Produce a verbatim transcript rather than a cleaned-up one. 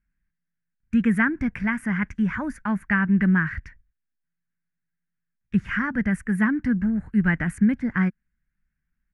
Die gesamte Klasse hat die Hausaufgaben gemacht. Ich habe das gesamte Buch über das Mittelalter